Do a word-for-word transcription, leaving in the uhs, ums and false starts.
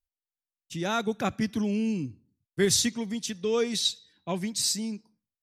Tiago capítulo um, versículo vinte e dois ao vinte e cinco.